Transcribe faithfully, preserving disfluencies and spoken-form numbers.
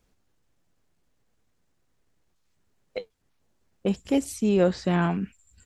Es que sí, o sea.